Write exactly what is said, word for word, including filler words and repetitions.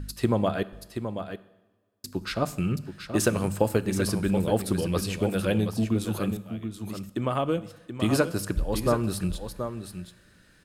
das Thema mal, das Thema mal Facebook schaffen, schaffen, ist ja noch im Vorfeld eine gewisse Bindung aufzubauen, was ich über eine reine Google-Suche nicht immer habe. Wie gesagt, es gibt Ausnahmen, das sind